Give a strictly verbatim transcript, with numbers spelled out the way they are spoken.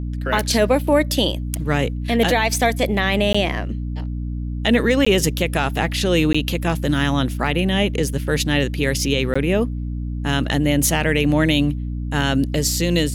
Correct. October fourteenth. Right. And the drive uh, starts at nine a.m. And it really is a kickoff. Actually, we kick off the Nile on Friday night, is the first night of the P R C A rodeo. Um, and then Saturday morning, um, as soon as